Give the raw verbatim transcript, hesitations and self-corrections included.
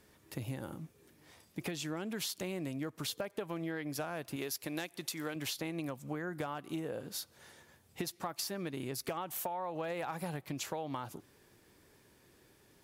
to him. Because your understanding, your perspective on your anxiety is connected to your understanding of where God is. His proximity. Is God far away? I got to control my